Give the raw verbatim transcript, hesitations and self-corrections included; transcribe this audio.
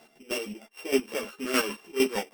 made same-sex marriage legal.